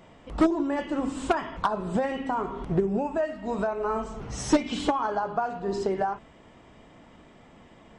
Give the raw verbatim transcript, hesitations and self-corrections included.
Pour mettre fin à vingt ans de mauvaise gouvernance, ceux qui sont à la base de cela